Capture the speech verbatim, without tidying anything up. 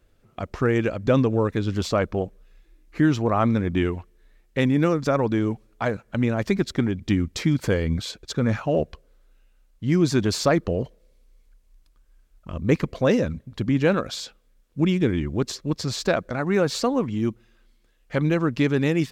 I prayed. I've done the work as a disciple. Here's what I'm going to do. And you know what that'll do? I, I mean, I think it's going to do two things. It's going to help you as a disciple uh, make a plan to be generous. What are you going to do? What's what's the step? And I realize some of you have never given any